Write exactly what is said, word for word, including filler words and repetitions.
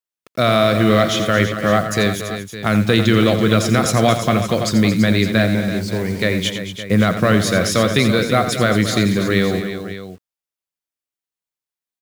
uh, who are actually very proactive, and they do a lot with us, and that's how I've kind of got to meet many of them members or engaged in that process. So I think that that's where we've seen the real